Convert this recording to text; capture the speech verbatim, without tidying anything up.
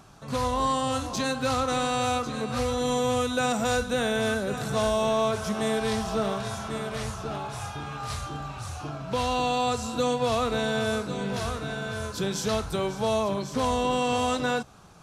کن که دارم رو لحدت خاک میریزم، باز دوباره چشاتو وا کن.